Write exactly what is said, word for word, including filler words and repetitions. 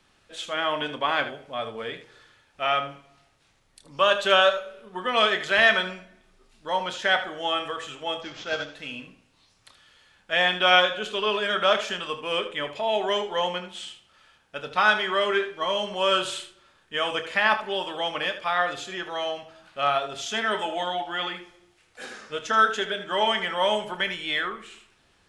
It's found in the Bible, by the way. Um, but uh, we're going to examine Romans chapter one, verses one through seventeen. And uh, just a little introduction to the book. You know, Paul wrote Romans. At the time he wrote it, Rome was, you know, the capital of the Roman Empire, the city of Rome, uh, the center of the world, really. The church had been growing in Rome for many years.